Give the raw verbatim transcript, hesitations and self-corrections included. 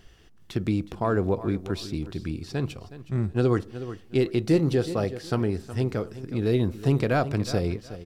to be part of what we perceive to be essential. Mm. In other words, it, it didn't just like somebody think of, you know, they didn't think it up and say,